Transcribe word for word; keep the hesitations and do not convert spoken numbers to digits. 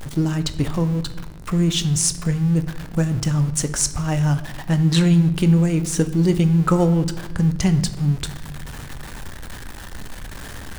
At light behold fruition spring, where doubts expire, and drink in waves of living gold contentment.